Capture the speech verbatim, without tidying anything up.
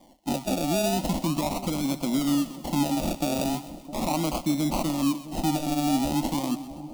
And I've got a really interesting guest today that's a really tremendous story. Thomas Stevenson, who not only runs